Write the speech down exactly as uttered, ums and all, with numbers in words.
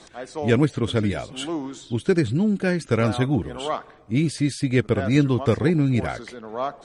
y a nuestros aliados. Ustedes nunca estarán seguros. ISIS sigue perdiendo terreno en Irak.